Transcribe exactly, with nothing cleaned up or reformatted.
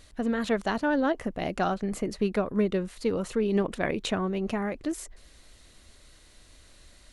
As a matter of that, I like the Bear Garden since we got rid of two or three not very charming characters.